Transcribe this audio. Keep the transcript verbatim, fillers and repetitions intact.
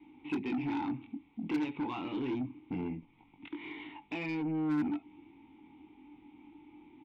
til den her, det her forræderi. Mm. Øhm,